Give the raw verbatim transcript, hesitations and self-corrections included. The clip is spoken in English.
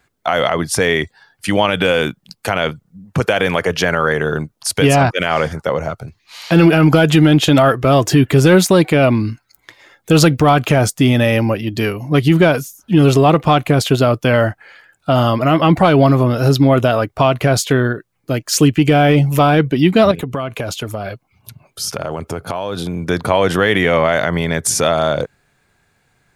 I, I would say if you wanted to kind of put that in like a generator and spit yeah. something out, I think that would happen. And I'm, I'm glad you mentioned Art Bell too, because there's like um there's like broadcast D N A in what you do. Like you've got, you know, there's a lot of podcasters out there, um, and I'm I'm probably one of them that has more of that like podcaster, like sleepy guy vibe, but you've got like a broadcaster vibe. I went to college and did college radio. I, I mean, it's uh,